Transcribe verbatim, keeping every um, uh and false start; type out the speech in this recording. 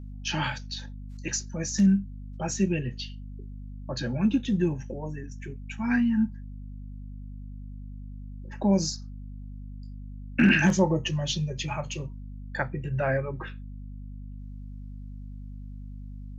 chart expressing possibility. What I want you to do, of course, is to try and, of course, I forgot to mention that you have to copy the dialogue